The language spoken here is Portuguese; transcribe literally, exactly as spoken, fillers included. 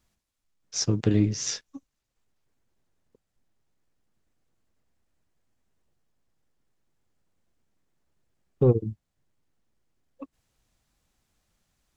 sobre isso. Hum.